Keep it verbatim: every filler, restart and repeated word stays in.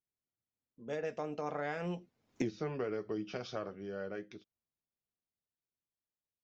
Bere tontorrean izen bereko itsasargia eraiki zuten.